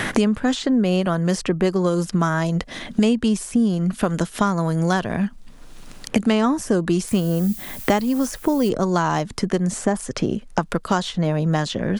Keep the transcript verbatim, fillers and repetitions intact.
The impression made on Mister Bigelow's mind may be seen from the following letter. It may also be seen that he was fully alive to the necessity of precautionary measures.